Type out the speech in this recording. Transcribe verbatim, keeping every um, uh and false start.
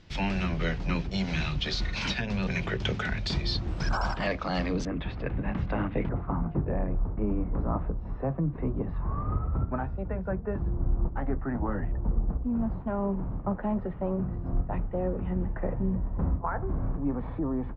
Phone number, no email, just ten million in cryptocurrencies. I had a client who was interested in that stuff. Big phone today. He was offered seven figures. When I see things like this, I get pretty worried. You must know all kinds of things back there behind the curtain. Martin? We have a serious